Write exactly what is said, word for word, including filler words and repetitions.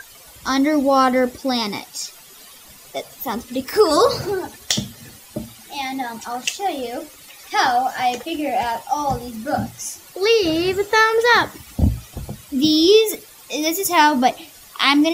underwater planet. That sounds pretty cool. And um, I'll show you how I figure out all these books. Leave a thumbs up. These, this is how, but I'm gonna